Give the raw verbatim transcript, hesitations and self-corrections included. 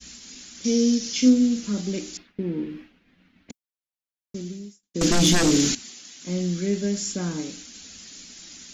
Taichung Public School, Police Division, and Riverside.